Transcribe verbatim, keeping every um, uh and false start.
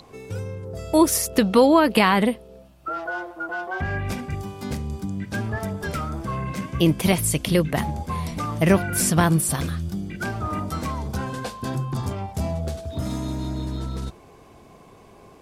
Ostbågar. Intresseklubben. Råttsvansarna.